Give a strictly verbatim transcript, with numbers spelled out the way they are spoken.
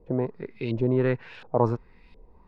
těmi inženýry